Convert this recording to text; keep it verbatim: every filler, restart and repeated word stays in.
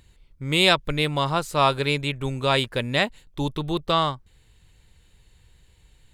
में अपने म्हासागरें दी डुंग्हाई कन्नै तुत्त-बुत्त आं!